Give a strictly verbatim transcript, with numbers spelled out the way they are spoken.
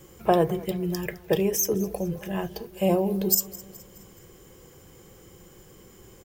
para determinar o preço do contrato é o dos